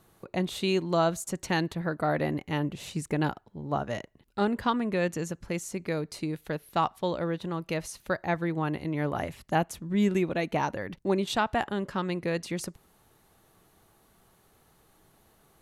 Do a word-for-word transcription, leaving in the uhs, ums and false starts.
and she loves to tend to her garden, and she's gonna love it. Uncommon Goods is a place to go to for thoughtful, original gifts for everyone in your life. That's really what I gathered. When you shop at Uncommon Goods, you're supposed